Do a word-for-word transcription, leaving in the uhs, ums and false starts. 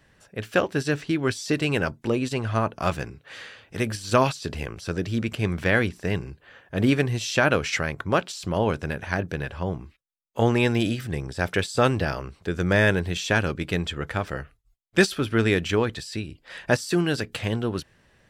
It felt as if he were sitting in a blazing hot oven. It exhausted him so that he became very thin, and even his shadow shrank much smaller than it had been at home. Only in the evenings, after sundown, did the man and his shadow begin to recover. This was really a joy to see. As soon as a candle was